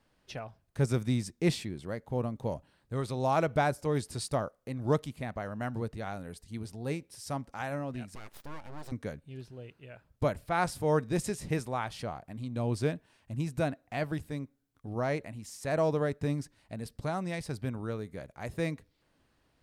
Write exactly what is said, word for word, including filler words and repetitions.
Chill. Because of these issues, right? Quote unquote. There was a lot of bad stories to start in rookie camp. I remember with the Islanders, he was late to some. I don't know the yeah, exact story. It wasn't good. He was late, yeah. But fast forward, this is his last shot, and he knows it, and he's done everything right, and he said all the right things, and his play on the ice has been really good. I think